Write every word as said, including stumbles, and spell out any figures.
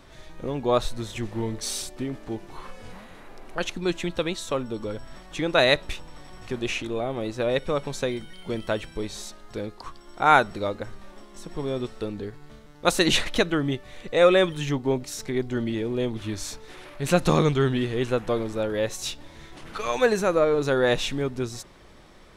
Eu não gosto dos Dewgongs, tem um pouco. Acho que o meu time tá bem sólido agora. Tirando a App, que eu deixei lá, mas a App ela consegue aguentar depois tanco. Ah, droga. Esse é o problema do Thunder. Nossa, ele já quer dormir. É, eu lembro dos Dewgongs querer dormir, eu lembro disso. Eles adoram dormir, eles adoram usar Rest. Como eles adoram usar Rest, meu Deus do céu.